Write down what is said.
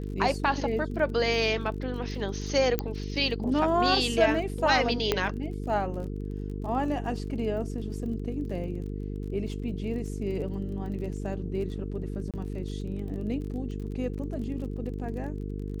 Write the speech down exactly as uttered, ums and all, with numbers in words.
Isso aí passa mesmo. por problema, problema financeiro, com filho, com Nossa, família. Nem fala, não é, menina? Nem fala. Olha, as crianças, você não tem ideia. Eles pediram esse ano no aniversário deles para poder fazer uma festinha. Eu nem pude, porque é tanta dívida para poder pagar.